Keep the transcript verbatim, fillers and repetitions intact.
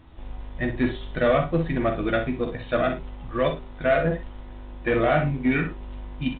Entre sus trabajos cinematográficos estaban Rock Trader, The Land Girl y